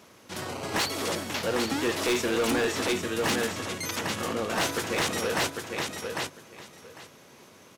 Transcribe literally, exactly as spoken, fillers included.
Let him get a taste of his own medicine, taste of his own medicine. I don't know, aspartame, but aspartame, but aspartame.